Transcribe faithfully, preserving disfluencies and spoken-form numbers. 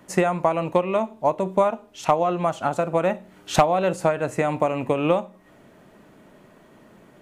সিয়াম পালন করলো, অতঃপর শাওয়াল মাস আসার পরে শাওয়ালের ছয়টা সিয়াম পালন করলো।